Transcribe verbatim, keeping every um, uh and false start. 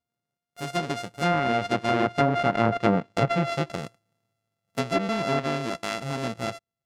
You can be surprised if your friends are asking, what is secret?